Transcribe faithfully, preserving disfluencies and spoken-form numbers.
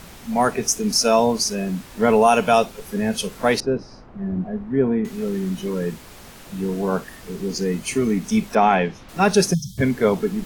markets themselves and read a lot about the financial crisis, and I really, really enjoyed your work. It was a truly deep dive, not just into PIMCO, but you